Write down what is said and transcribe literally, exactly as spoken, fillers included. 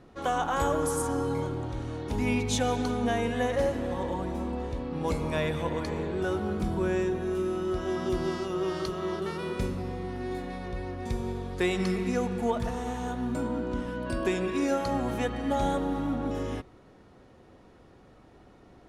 Ta áo xưa đi trong ngày lễ hội, một ngày hội lớn quê hương. Tình yêu của em, tình yêu Việt Nam